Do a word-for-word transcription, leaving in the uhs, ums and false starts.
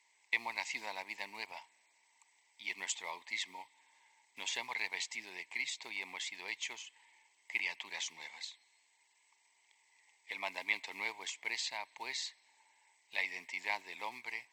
Hemos nacido a la vida nueva y en nuestro bautismo nos hemos revestido de Cristo y hemos sido hechos criaturas nuevas. El mandamiento nuevo expresa, pues, la identidad del hombre